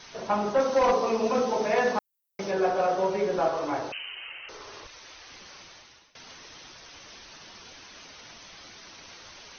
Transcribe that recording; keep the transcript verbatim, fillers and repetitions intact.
हम सबको और पूरी उम्मत को फैज कि अल्लाह ताला तौफीक अता फरमाए।